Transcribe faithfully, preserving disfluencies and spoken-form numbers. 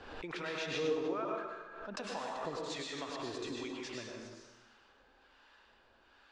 inclination to overwork, and to fight constitute the muscular's two weakest links.